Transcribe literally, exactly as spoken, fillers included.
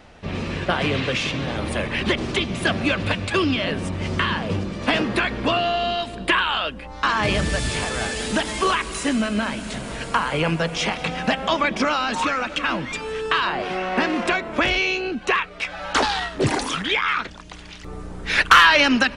I am the schnauzer that digs up your petunias. I am Dark Wolf Dog. I am the terror that blacks in the night. I am the check that overdraws your account. I am Darkwing Duck. I am the